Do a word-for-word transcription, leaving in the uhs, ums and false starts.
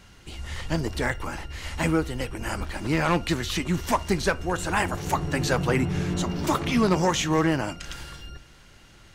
I'm the Dark One. I wrote the Necronomicon. Yeah, I don't give a shit. You fuck things up worse than I ever fucked things up, lady. So fuck you and the horse you rode in on.